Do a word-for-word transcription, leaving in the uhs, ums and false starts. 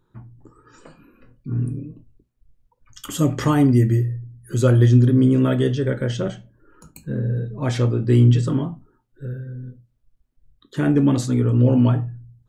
Sonra Prime diye bir özel Legendary Minion'lar gelecek arkadaşlar. Ee, aşağıda değineceğiz ama e, kendi manasına göre normal,